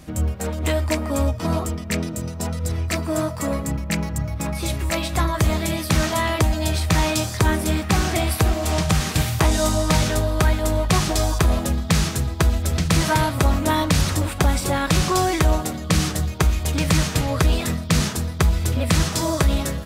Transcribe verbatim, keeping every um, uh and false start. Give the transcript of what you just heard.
Le coco, coco, coco. Si je pouvais, je t'enverrais sur la lune et je ferais écraser ton vaisseau. Allô, allô, allô, coco, coco. Tu vas voir, maman, je trouve pas ça rigolo. Les vieux pour rire, les vieux pour rire.